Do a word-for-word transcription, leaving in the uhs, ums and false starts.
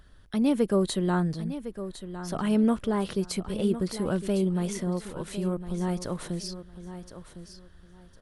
I never go to London, I never go to London, so I am not likely to be able to avail myself of your polite offers.